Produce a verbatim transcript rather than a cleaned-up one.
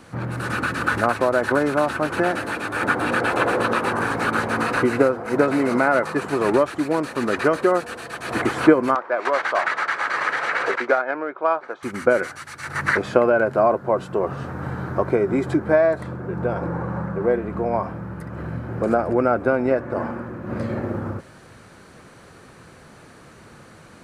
Knock all that glaze off like that. It, does, it doesn't even matter if this was a rusty one from the junkyard, you can still knock that rust off. If you got emery cloth, that's even better. They sell that at the auto parts stores. Okay, these two pads, they're done. They're ready to go on. But not, we're not done yet though.